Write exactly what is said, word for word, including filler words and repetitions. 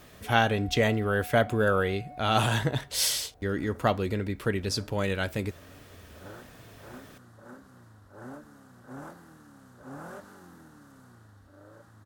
had in January or February, uh, you're you're probably going to be pretty disappointed. I think.